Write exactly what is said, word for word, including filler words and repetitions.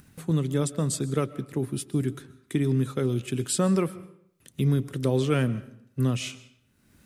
Микрофон радиостанции «Град Петров» историк Кирилл Михайлович Александров. И мы продолжаем наш